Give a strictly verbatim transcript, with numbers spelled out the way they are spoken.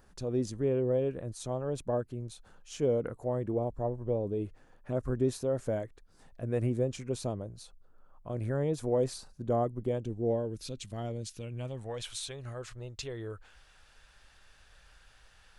until these reiterated and sonorous barkings should, according to all probability, have produced their effect, and then he ventured a summons. On hearing his voice, the dog began to roar with such violence that another voice was soon heard from the interior.